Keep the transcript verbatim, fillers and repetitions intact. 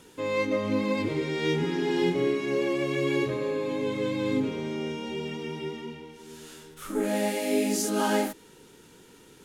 Praise life.